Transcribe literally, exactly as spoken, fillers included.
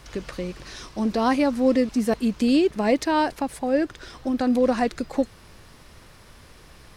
geprägt. Und daher wurde diese Idee weiter verfolgt und dann wurde halt geguckt,